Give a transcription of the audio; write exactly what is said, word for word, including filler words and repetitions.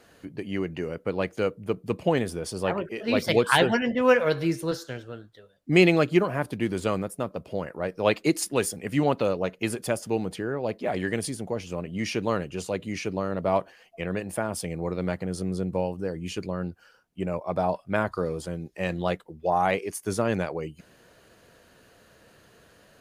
that you would do it, but like the the the point is this is like, would, it, like what's I the, wouldn't do it, or these listeners wouldn't do it. Meaning, like, you don't have to do the zone. That's not the point, right? Like, it's listen. If you want the like, is it testable material? Like, yeah, you're going to see some questions on it. You should learn it, just like you should learn about intermittent fasting and what are the mechanisms involved there. You should learn, you know, about macros and and like why it's designed that way.